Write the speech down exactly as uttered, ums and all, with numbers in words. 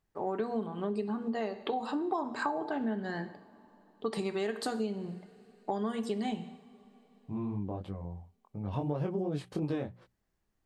어려운 언어긴 한데 또 한 번 파고들면은 또 되게 매력적인 언어이긴 해. 음, 맞아. 한번 해보고는 싶은데